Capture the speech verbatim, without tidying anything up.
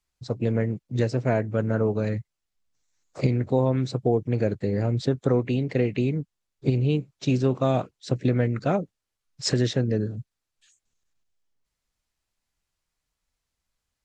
Supplement जैसे fat burner हो गए, इनको हम सपोर्ट नहीं करते। हम सिर्फ प्रोटीन, क्रेटीन, इन्हीं चीजों का सप्लीमेंट का सजेशन दे देते हैं।